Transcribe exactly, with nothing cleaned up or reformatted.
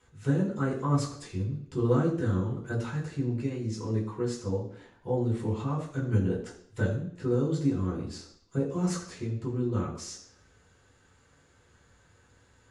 Then I asked him to lie down and had him gaze on a crystal only for half a minute, then close the eyes. I asked him to relax.